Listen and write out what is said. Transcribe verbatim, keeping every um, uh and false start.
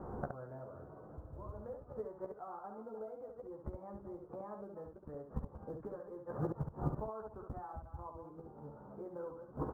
whenever. Well, the misfit, uh, I mean, the legacy of Danzig and the Misfits is going to far surpass probably in the